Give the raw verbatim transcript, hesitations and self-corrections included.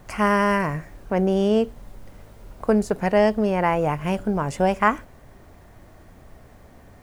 ค่ะวันนี้คุณสุภฤกษ์มีอะไรอยากให้คุณหมอช่วยคะ